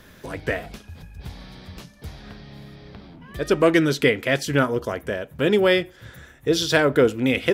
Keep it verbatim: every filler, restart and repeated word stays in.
Like that. That's a bug in this game. Cats do not look like that. But anyway, this is how it goes. We need to hit